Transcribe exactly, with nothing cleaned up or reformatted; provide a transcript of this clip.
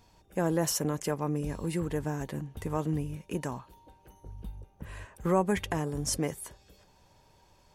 Jag är ledsen att jag var med och gjorde världen till vad den är idag. Robert Allen Smith.